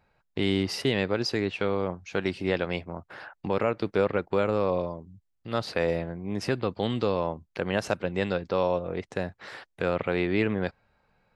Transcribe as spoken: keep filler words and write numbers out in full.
Y sí, me parece que yo, yo elegiría lo mismo. Borrar tu peor recuerdo, no sé, en cierto punto terminás aprendiendo de todo, ¿viste? Pero revivir mi